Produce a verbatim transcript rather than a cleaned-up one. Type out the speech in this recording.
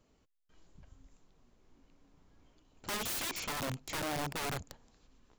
поищи фильм темный город